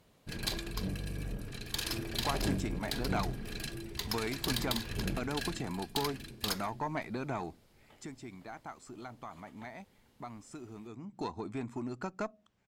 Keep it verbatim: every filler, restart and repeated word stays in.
Qua chương trình Mẹ Đỡ Đầu với phương châm ở đâu có trẻ mồ côi, ở đó có mẹ đỡ đầu, chương trình đã tạo sự lan tỏa mạnh mẽ bằng sự hưởng ứng của hội viên phụ nữ các cấp,